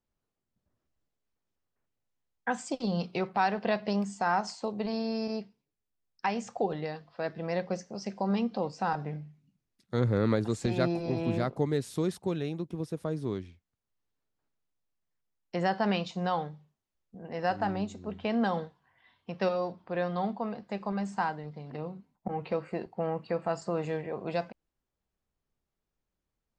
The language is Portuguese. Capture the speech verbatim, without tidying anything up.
Assim, eu paro para pensar sobre a escolha, que foi a primeira coisa que você comentou, sabe? Aham, mas você já, co- já Se começou escolhendo o que você faz hoje. exatamente não, exatamente Hum, porque não. Então, eu- por eu não come- ter começado, entendeu? Com o que eu, fi- com o que eu faço hoje, eu, eu já